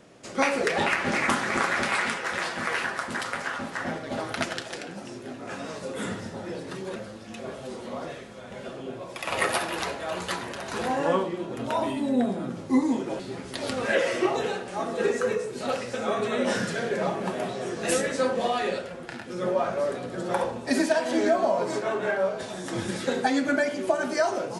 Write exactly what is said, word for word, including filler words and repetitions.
Perfect. There is a wire. There's a wire. Is this actually yours? And you've been making fun of the others?